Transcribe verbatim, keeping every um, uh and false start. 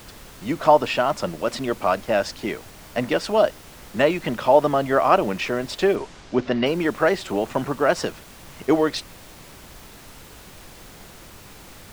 You call the shots on what's in your podcast queue. And guess what? Now you can call them on your auto insurance too, with the Name Your Price tool from Progressive. It works